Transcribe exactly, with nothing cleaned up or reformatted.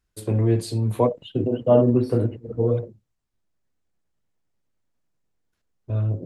Wenn du jetzt im fortgeschrittenen Stadium bist, dann ist das vorbei. Ja,